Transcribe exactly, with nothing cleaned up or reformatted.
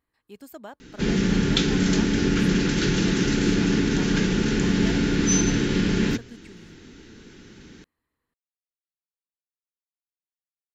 Itu sebab perbaikan